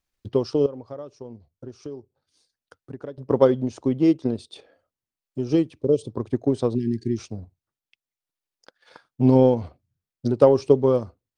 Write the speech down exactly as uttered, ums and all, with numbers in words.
то Шридхар Махарадж, он решил прекратить проповедническую деятельность и жить, просто практикуя сознание Кришны. Но для того, чтобы